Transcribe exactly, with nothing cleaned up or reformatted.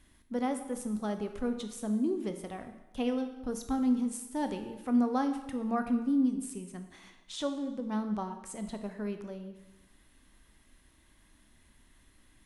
But as this implied the approach of some new visitor, Caleb, postponing his study from the life to a more convenient season, shouldered the round box and took a hurried leave.